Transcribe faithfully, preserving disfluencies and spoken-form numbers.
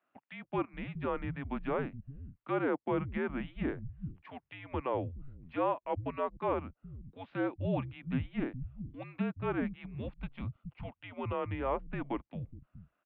छुट्टी पर नहीं जाने दे बजाय घरै पर गै रहियै छुट्टी मनाओ जां अपना घर कुसै होर गी देइयै उं'दे घरै गी मुफ्त च छुट्टी मनाने आस्तै बरतो।